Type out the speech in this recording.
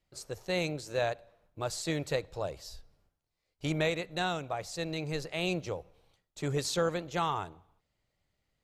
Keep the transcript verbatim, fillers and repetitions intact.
the things that must soon take place. He made it known by sending his angel to his servant John,